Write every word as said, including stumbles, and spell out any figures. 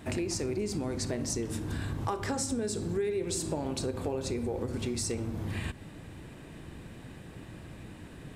So it is more expensive. Our customers really respond to the quality of what we're producing.